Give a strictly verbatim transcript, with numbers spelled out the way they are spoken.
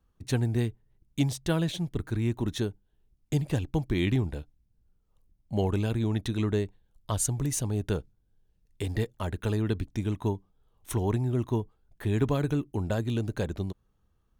കിച്ചണിന്റെ installation പ്രക്രിയയെക്കുറിച്ച് എനിക്ക് അൽപ്പം പേടിയുണ്ട്. മോഡുലാർ യൂണിറ്റുകളുടെ അസംബ്ലി സമയത്ത് എന്റെ അടുക്കളയുടെ ഭിത്തികൾക്കോ ഫ്ലോറിങ്ങുകൾക്കോ കേടുപാടുകൾ ഉണ്ടാകില്ലെന്ന് കരുതുന്നു.